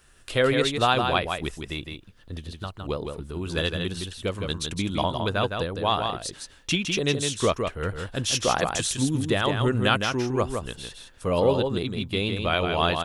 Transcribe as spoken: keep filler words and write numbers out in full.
Carriest thy wife with thee, and it is not well for those that administer governments to be long without their wives. Teach and instruct her, and strive to smooth down her natural roughness, for all that may be gained by a wise